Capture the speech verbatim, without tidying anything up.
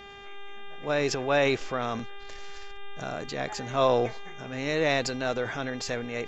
ways away from uh, Jackson Hole. I mean, it adds another one hundred seventy-eight